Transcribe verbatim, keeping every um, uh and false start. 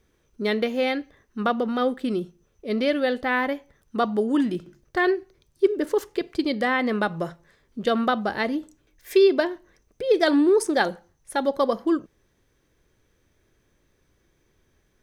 Nyande hen Baba mawkini e nder weltare Baba wulli tan yimɓe fof keptini dane Baba jom Baba ari fiiba piigal musgal sabo koba hul